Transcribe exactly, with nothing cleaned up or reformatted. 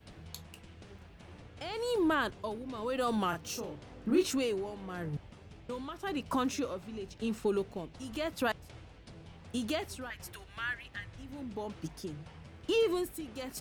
Any man or woman wey don mature reach where e wan marry, no matter the country or village im follow come, e get right e get right to marry and even born pikin. E even still get